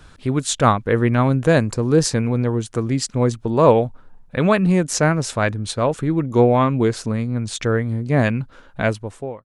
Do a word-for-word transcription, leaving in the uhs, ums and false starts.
He would stop every now and then to listen when there was the least noise below, and when he had satisfied himself, he would go on whistling and stirring again as before.